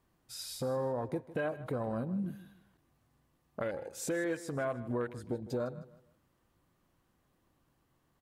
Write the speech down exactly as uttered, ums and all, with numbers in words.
So I'll get that going. Alright, serious amount of work has been done.